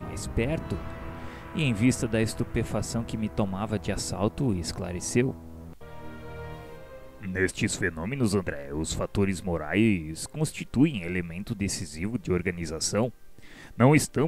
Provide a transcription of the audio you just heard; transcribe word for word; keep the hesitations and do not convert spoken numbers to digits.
mais perto, e em vista da estupefação que me tomava de assalto, esclareceu. Nestes fenômenos, André, os fatores morais constituem elemento decisivo de organização. Não estamos